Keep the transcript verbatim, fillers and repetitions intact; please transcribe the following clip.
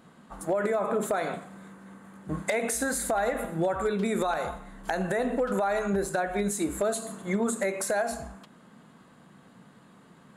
what do you have to find? X is five, what will be y? And then put y in this, that we'll see. First use x as